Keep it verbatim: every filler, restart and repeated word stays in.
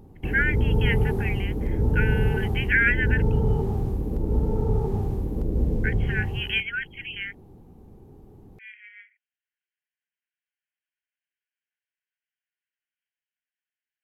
हाँ ठीक है, ऐसा कर ले। देख आज अगर तू, अच्छा ये एनिवर्सरी है,